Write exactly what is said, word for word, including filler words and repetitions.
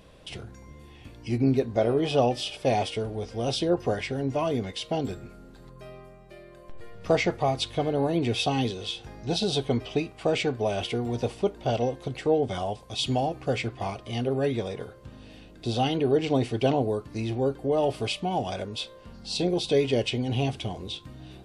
You can get better results faster with less air pressure and volume expended. Pressure pots come in a range of sizes. This is a complete pressure blaster with a foot pedal, control valve, a small pressure pot, and a regulator. Designed originally for dental work, these work well for small items, single stage etching, and halftones.